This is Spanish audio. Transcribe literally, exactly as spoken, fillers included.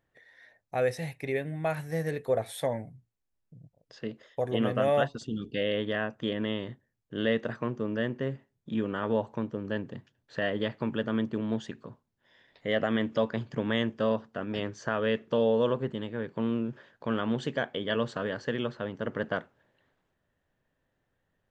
A veces escriben más desde el corazón, Sí, por lo y no tanto menos, eso, sino que ella tiene letras contundentes y una voz contundente. O sea, ella es completamente un músico. Ella también toca instrumentos, también sabe todo lo que tiene que ver con, con la música, ella lo sabe hacer y lo sabe interpretar.